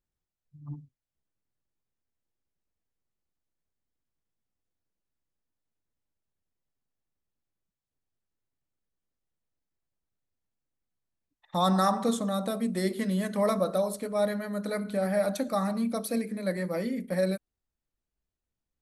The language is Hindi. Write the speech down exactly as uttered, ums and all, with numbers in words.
हाँ, नाम तो सुना था, अभी देख ही नहीं है। थोड़ा बताओ उसके बारे में, मतलब क्या है? अच्छा, कहानी कब से लिखने लगे भाई? पहले?